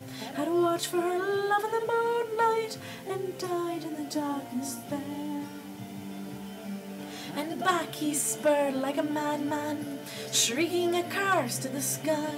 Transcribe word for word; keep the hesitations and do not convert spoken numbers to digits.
Had watched for her love in the moonlight and died in the darkness there. And back he spurred like a madman, shrieking a curse to the sky.